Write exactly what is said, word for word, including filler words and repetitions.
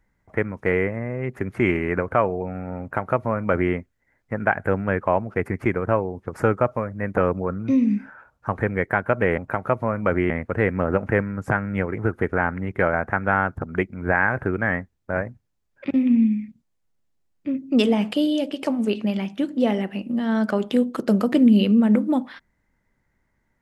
thêm một cái chứng chỉ đấu thầu cao cấp thôi, bởi vì hiện tại tớ mới có một cái chứng chỉ đấu thầu kiểu sơ cấp thôi, nên tớ muốn Ừ. học thêm cái cao cấp để cao cấp thôi, bởi vì có thể mở rộng thêm sang nhiều lĩnh vực việc làm như kiểu là tham gia thẩm định giá các thứ này đấy. Ừ. Ừ. Vậy là cái cái công việc này là trước giờ là bạn ờ, cậu chưa từng có kinh nghiệm mà đúng không?